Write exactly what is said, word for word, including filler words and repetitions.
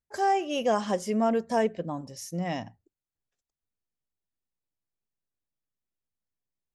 会議が始まるタイプなんですね。